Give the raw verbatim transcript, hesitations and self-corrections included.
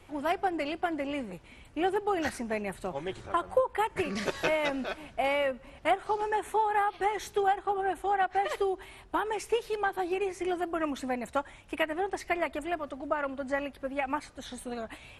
Πουδάει Παντελή Παντελίδη. Λέω δεν μπορεί να συμβαίνει αυτό. Ακούω κάτι. ε, ε, έρχομαι με φόρα, πες του, έρχομαι με φόρα, πες του. Πάμε στοίχημα, θα γυρίσει. Λέω δεν μπορεί να μου συμβαίνει αυτό. Και κατεβαίνω τα σκαλιά και βλέπω τον κουμπάρο μου, τον Τζαλίκη, παιδιά, μάσα το σωστό.